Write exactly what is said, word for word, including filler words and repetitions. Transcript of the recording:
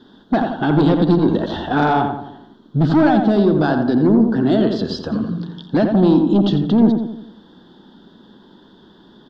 Yeah, I'll be happy to do that. Uh, before I tell you about the new canary system, let me introduce